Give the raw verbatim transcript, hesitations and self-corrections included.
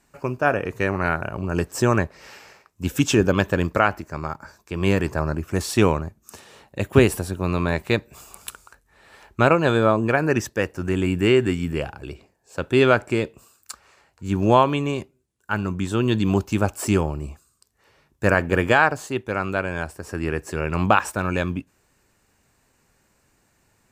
raccontare che è una, una lezione difficile da mettere in pratica, ma che merita una riflessione, è questa, secondo me, che Marrone aveva un grande rispetto delle idee e degli ideali. Sapeva che gli uomini hanno bisogno di motivazioni per aggregarsi e per andare nella stessa direzione. Non bastano le ambizioni